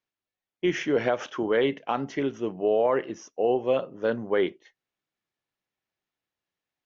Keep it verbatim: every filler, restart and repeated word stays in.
If you have to wait until the war is over, then wait.